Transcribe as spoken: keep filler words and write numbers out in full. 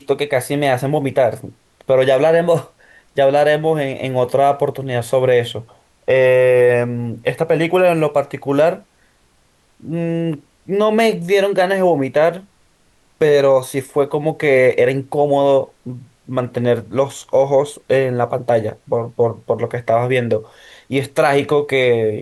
que casi me hacen vomitar. Pero ya hablaremos, ya hablaremos en, en otra oportunidad sobre eso. Eh, esta película en lo particular, mm, no me dieron ganas de vomitar, pero sí fue como que era incómodo mantener los ojos en la pantalla por, por, por lo que estabas viendo. Y es trágico que